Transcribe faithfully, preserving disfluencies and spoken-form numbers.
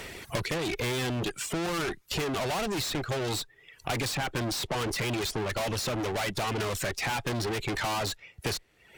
Okay, and for, can a lot of these sinkholes, I guess, happen spontaneously, like all of a sudden the right domino effect happens and it can cause this